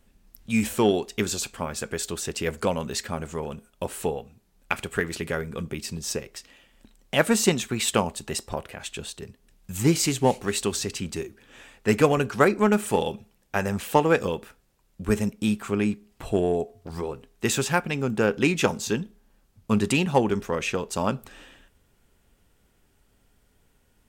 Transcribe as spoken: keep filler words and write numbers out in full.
you thought it was a surprise that Bristol City have gone on this kind of run of form after previously going unbeaten in six. Ever since we started this podcast, Justin, this is what Bristol City do. They go on a great run of form and then follow it up with an equally poor run. This was happening under Lee Johnson, under Dean Holden for a short time.